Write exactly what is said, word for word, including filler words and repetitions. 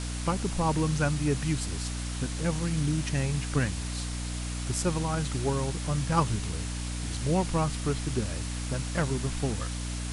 by the problems and the abuses that every new change brings. The civilized world undoubtedly is more prosperous today than ever before.